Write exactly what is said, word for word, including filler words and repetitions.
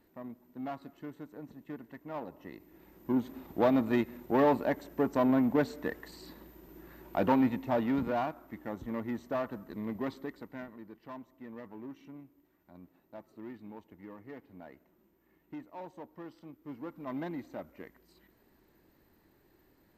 From the Massachusetts Institute of Technology, who's one of the world's experts on linguistics. I don't need to tell you that because, you know, he started in linguistics, apparently the Chomskyan Revolution, and that's the reason most of you are here tonight. He's also a person who's written on many subjects.